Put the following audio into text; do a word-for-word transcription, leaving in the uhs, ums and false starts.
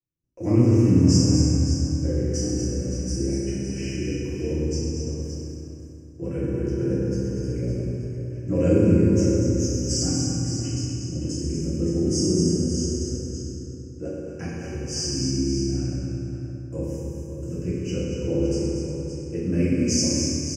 One of the things that I'm very excited about is the actual sheer quality of whatever it's been able to put together. Not only in terms of the sound, which is not just a given, but also in terms of the accuracy uh, of, of the picture quality. It may be something